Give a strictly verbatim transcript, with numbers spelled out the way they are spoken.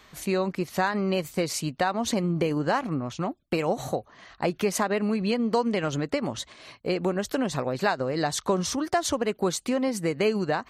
Quizá necesitamos endeudarnos, ¿no? Pero ojo, hay que saber muy bien dónde nos metemos. Eh, bueno, esto no es algo aislado, ¿eh? Las consultas sobre cuestiones de deuda